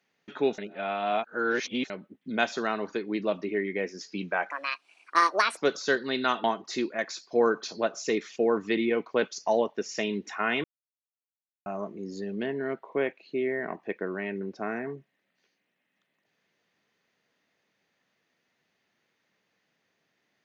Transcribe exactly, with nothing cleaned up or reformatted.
cool, uh, or you know, mess around with it. We'd love to hear you guys' feedback on that. Uh, last but certainly not want to export, let's say, four video clips all at the same time. Uh, let me zoom in real quick here. I'll pick a random time.